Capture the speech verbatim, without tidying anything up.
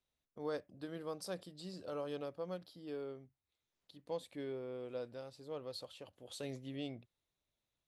Ouais, deux mille vingt-cinq, ils disent. Alors, il y en a pas mal qui, euh, qui pensent que euh, la dernière saison, elle va sortir pour Thanksgiving.